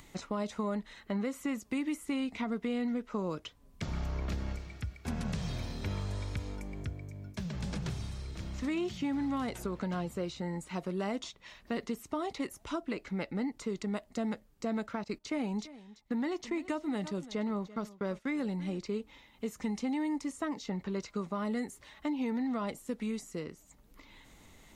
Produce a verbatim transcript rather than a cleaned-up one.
at Whitehorn, and this is B B C Caribbean Report. Three human rights organisations have alleged that despite its public commitment to dem- dem- democratic change, the military government of General Prosper Vril in Haiti is continuing to sanction political violence and human rights abuses.